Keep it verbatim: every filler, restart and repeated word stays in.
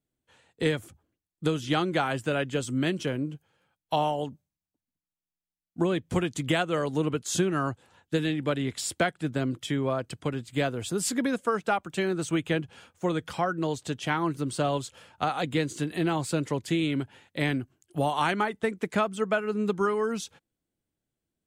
if those young guys that I just mentioned all really put it together a little bit sooner than anybody expected them to uh, to put it together. So this is going to be the first opportunity this weekend for the Cardinals to challenge themselves uh, against an N L Central team. And while I might think the Cubs are better than the Brewers,